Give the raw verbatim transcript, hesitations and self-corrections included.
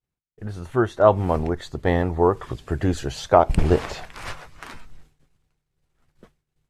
It is the first album on which the band worked with producer Scott Litt.